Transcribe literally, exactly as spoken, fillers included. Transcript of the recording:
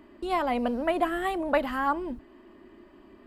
นี่อะไรมันไม่ได้มึงไปทำ